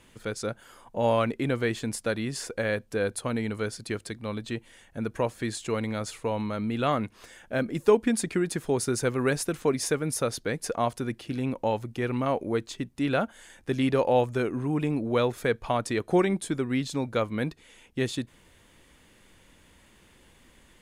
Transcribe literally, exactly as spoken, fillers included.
Professor on Innovation Studies at uh, Tshwane University of Technology, and the Prof is joining us from uh, Milan. Um, Ethiopian security forces have arrested forty-seven suspects after the killing of Girma Wechitila, the leader of the ruling Welfare Party. According to the regional government, Yeshit